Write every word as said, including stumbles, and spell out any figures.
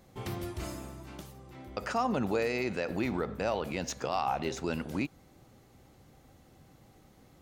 A common way that we rebel against God is when we